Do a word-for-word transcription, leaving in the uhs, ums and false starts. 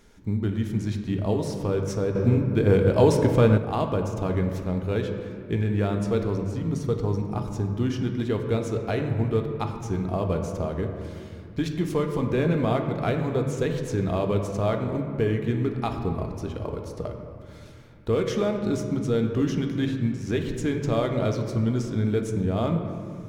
beliefen sich die Ausfallzeiten, äh, ausgefallenen Arbeitstage in Frankreich in den Jahren zweitausendsieben bis zweitausendachtzehn durchschnittlich auf ganze hundertachtzehn Arbeitstage, dicht gefolgt von Dänemark mit hundertsechzehn Arbeitstagen und Belgien mit achtundachtzig Arbeitstagen. Deutschland ist mit seinen durchschnittlichen sechzehn Tagen, also zumindest in den letzten Jahren,